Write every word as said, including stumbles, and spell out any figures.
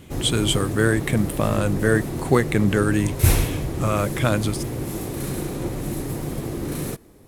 Are very confined, very quick and dirty uh, kinds of